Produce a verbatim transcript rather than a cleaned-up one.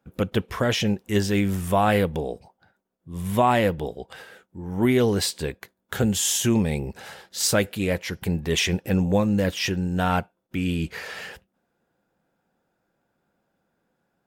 but depression is a viable, viable, realistic, consuming psychiatric condition, and one that should not be